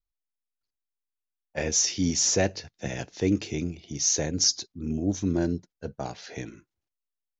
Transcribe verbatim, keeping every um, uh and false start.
As he sat there thinking, he sensed movement above him.